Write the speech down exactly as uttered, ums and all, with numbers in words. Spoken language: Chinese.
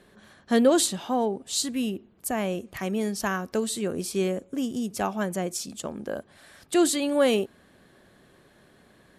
很多时候势必在台面上都是有一些利益交换在其中的，就是因为